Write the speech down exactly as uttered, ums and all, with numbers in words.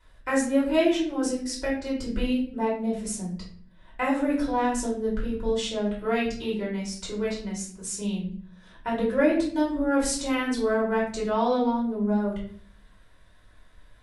As the occasion was expected to be magnificent, every class of the people showed great eagerness to witness the scene, and a great number of stands were erected all along the road.